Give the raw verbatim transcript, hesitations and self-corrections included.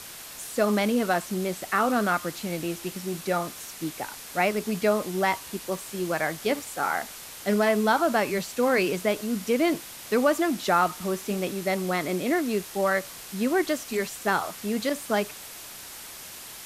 so many of us miss out on opportunities because we don't speak up, right? Like we don't let people see what our gifts are. And what I love about your story is that you didn't, there was no job posting that you then went and interviewed for. You were just yourself. You just like